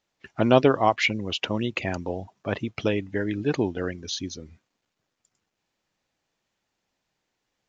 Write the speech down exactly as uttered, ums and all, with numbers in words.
Another option was Tony Campbell, but he played very little during the season.